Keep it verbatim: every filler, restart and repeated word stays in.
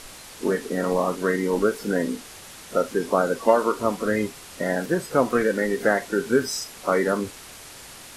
with analog radio listening, such as by the Carver Company, and this company that manufactures this item